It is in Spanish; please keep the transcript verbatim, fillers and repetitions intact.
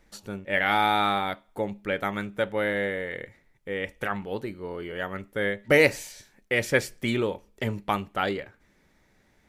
era completamente pues eh, estrambótico y obviamente ves ese estilo en pantalla.